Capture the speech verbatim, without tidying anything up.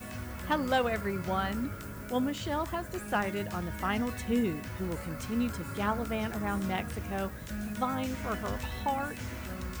Hello everyone! Well, Michelle has decided on the final two who will continue to gallivant around Mexico, vying for her heart